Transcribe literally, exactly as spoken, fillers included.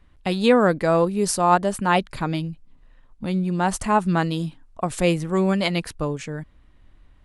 A year ago you saw this night coming, when you must have money or face ruin and exposure.